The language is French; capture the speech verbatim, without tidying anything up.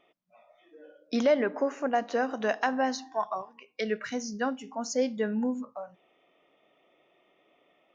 Il est le cofondateur de Avaaz point org et le président du conseil de MoveOn.